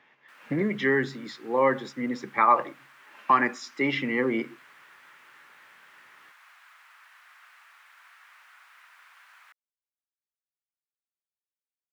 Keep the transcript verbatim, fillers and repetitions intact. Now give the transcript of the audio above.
New Jersey's largest municipality, on its stationary